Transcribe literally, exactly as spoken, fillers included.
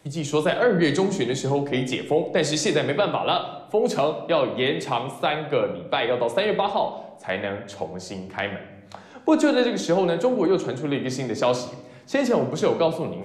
预计说在二月中旬的时候可以解封，但是现在没办法了，封城要延长三个礼拜，要到三月八号才能重新开门。不过就在这个时候呢，中国又传出了一个新的消息。先前我不是有告诉您，